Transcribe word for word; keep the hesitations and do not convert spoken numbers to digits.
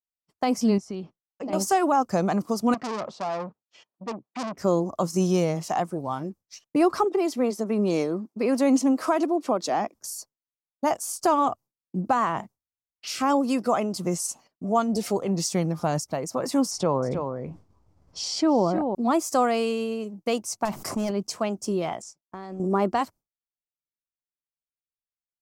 Thanks, Lucy. Thanks. You're so welcome. And of course, Monica Yacht Show, the pinnacle of the year for everyone. But your company is reasonably new, but you're doing some incredible projects. Let's start back. How you got into this wonderful industry in the first place. What's your story? Story. Sure. sure. My story dates back nearly twenty years. And my back